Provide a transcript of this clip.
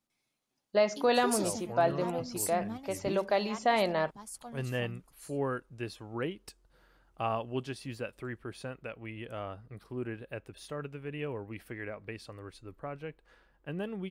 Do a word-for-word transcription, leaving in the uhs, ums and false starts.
La Escuela Municipal de Música, que se localiza en Ar- And then for this rate, uh, we'll just use that three percent that we uh, included at the start of the video, or we figured out based on the rest of the project. And then we